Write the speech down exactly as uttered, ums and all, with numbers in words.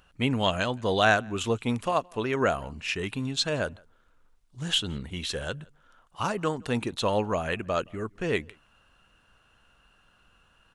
Meanwhile, the lad was looking thoughtfully around, shaking his head. "Listen," he said, "I don't think it's all right about your pig."